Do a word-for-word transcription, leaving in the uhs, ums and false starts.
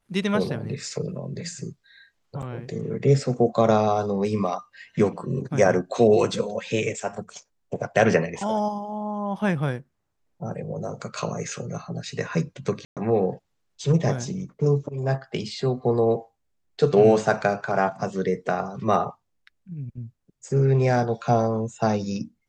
出てましたよね。そうなんです、そうなんです。なはい。ので、で、そこから、あの、今、よくはいはい。やる工場閉鎖とか、とかってあるじゃないですあか。あ、はいはい。あれもなんかかわいそうな話で、入った時はもう、君たはい。ち、天赋になくて一生この、ちょっと大うん。阪から外れた、まあ、うんうん。普通にあの、関西